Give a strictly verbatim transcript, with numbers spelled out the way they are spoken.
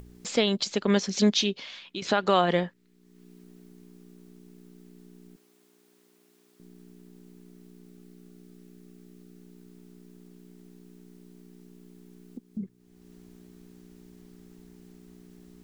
Sente, você começou a sentir isso agora.